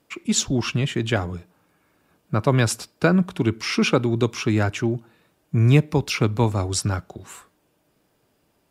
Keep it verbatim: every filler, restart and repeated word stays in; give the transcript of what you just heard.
i słusznie się działy. Natomiast ten, który przyszedł do przyjaciół, nie potrzebował znaków.